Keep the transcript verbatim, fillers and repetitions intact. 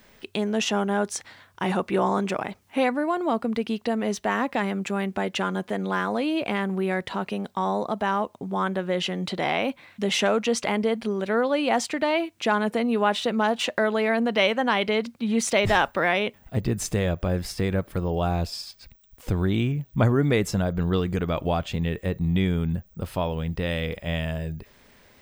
in the show notes. I hope you all enjoy. Hey everyone, welcome to Geekdom is Back. I am joined by Jonathan Lally, and we are talking all about WandaVision today. The show just ended literally yesterday. Jonathan, you watched it much earlier in the day than I did. You stayed up, right? I did stay up. I've stayed up for the last three. My roommates and I have been really good about watching it at noon the following day, and